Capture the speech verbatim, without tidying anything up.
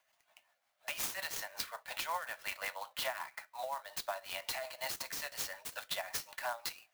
These citizens were pejoratively labeled Jack, Mormons by the antagonistic citizens of Jackson County.